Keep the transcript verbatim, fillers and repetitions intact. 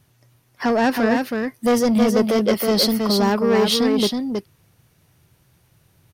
However, this inhibited efficient collaboration between